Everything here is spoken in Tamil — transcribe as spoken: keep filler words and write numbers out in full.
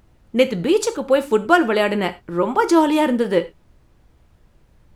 நேத்து பீச்சுக்கு போய் ஃபுட்பால் விளையாடினேன். ரொம்ப ஜாலியா இருந்தது.